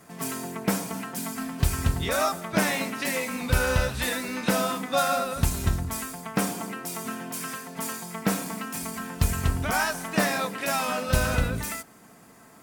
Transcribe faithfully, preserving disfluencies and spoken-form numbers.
You're painting versions of us, pastel colors.